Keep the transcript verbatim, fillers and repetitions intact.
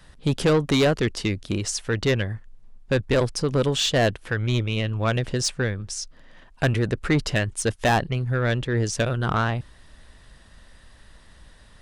He killed the other two geese for dinner, but built a little shed for Mimi in one of his rooms, under the pretense of fattening her under his own eye.